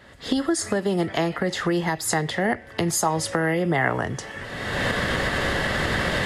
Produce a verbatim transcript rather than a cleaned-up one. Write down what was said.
He was living in Anchorage Rehab Center in Salisbury, Maryland.